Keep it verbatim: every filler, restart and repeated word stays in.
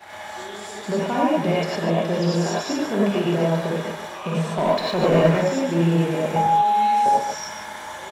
The five debt collectors were subsequently dealt with in court for their aggressive behavior in